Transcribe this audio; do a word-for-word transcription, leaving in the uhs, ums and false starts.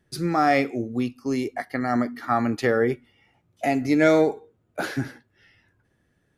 This is my weekly economic commentary. And, you know,